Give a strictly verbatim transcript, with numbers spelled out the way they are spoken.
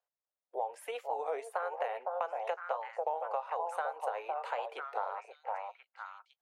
黃師傅去山頂賓吉道幫個後生仔睇跌打。